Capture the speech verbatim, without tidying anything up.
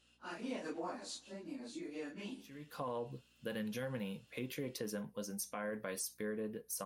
I hear the boy as plainly as you hear me. She recalled that in Germany, patriotism was inspired by spirited